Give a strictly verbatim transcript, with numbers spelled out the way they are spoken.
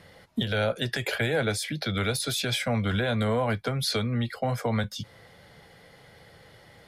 Il a été créé à la suite de l'association de Leanor et Thomson Micro-Informatique.